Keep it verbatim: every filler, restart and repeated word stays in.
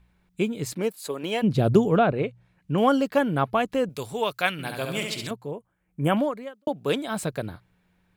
ᱤᱧ ᱥᱢᱤᱛᱷᱥᱳᱱᱤᱭᱟᱱ ᱡᱟᱹᱫᱩ ᱚᱲᱟᱜ ᱨᱮ ᱱᱚᱶᱟ ᱞᱮᱠᱟᱱ ᱱᱟᱯᱟᱭ ᱛᱮ ᱫᱚᱦᱚ ᱟᱠᱟᱱ ᱱᱟᱜᱟᱢᱤᱭᱟᱹ ᱪᱤᱱᱦᱟᱹ ᱠᱚ ᱧᱟᱢᱚᱜ ᱨᱮᱭᱟᱜ ᱫᱚ ᱵᱟᱹᱧ ᱟᱸᱥ ᱟᱠᱟᱱᱟ ᱾